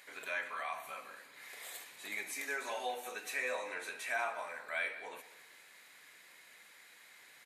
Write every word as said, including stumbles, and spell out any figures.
There's a diaper off member. So you can see there's a hole for the tail and there's a tab on it, right? Well, the